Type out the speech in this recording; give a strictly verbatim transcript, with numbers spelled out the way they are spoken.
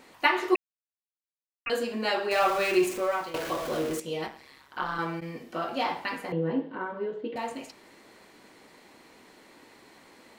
Thank you for us, even though we are really sporadic uploaders here. Um, but yeah, thanks anyway. Uh, we will see you guys next time.